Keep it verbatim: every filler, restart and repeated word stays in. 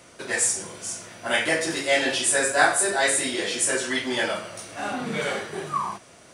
the decimals. And I get to the end and she says, that's it? I say, yes. She says, read me another. Oh.